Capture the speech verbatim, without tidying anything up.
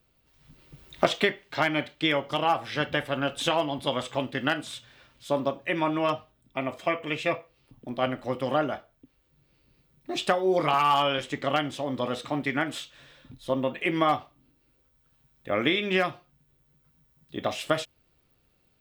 Es gibt keine geografische Definition unseres Kontinents, sondern immer nur eine volkliche und eine kulturelle. Nicht der Ural ist die Grenze unseres Kontinents, sondern immer der Linie, die das West